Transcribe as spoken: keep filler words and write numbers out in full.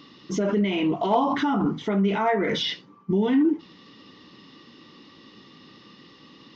of the name all come from the Irish Muin,